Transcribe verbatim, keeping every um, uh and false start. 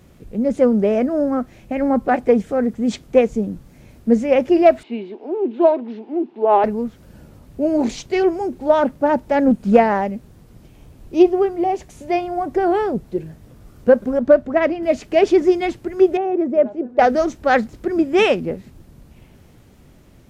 Eu não sei onde é, era uma, era uma parte aí de fora que diz que tem assim. Mas aquilo é preciso uns órgãos muito largos, um restelo muito largo para estar no tear e duas mulheres que se deem uma com a outra, para, para pegarem nas queixas e nas espremideiras. É preciso estar dois pares de espremideiras.